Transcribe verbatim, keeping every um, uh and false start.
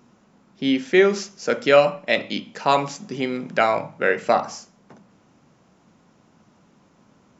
he feels secure and it calms him down very fast